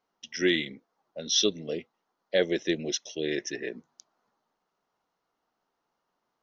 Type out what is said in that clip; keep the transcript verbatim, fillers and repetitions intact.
dream, and suddenly everything was clear to him.